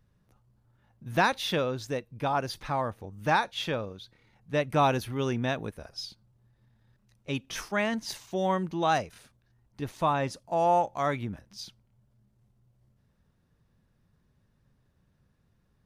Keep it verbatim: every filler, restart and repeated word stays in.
That shows that God is powerful. That shows that God has really met with us. A transformed life defies all arguments.